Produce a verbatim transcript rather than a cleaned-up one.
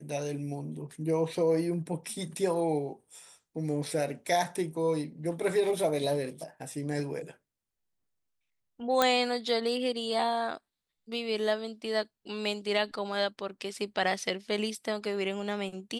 da del mundo. Yo soy un poquito como sarcástico y yo prefiero saber la verdad, así me duela. Bueno, yo elegiría vivir la mentira, mentira cómoda porque si para ser feliz tengo que vivir en una mentira.